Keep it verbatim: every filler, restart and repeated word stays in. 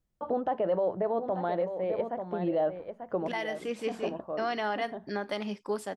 apunta que debo, debo tomar ese, esa actividad como, Claro, sí, sí, sí. como hobby. Bueno, ahora no tenés excusa,